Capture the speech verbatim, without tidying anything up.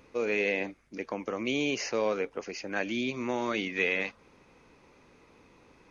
de, de compromiso, de profesionalismo y de